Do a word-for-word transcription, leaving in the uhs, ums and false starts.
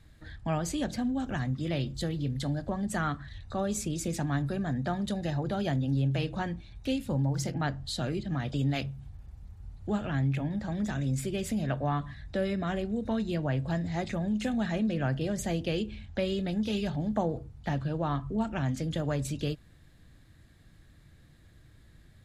俄羅斯入侵烏克蘭以嚟最嚴重嘅轟炸，該市四十萬居民當中嘅好多人仍然被困，幾乎冇食物、水同埋電力。烏克蘭總統澤連斯基星期六話，對馬里烏波爾嘅圍困係一種將會喺未來幾個世紀被銘記嘅恐怖，但係佢話烏克蘭正在為自己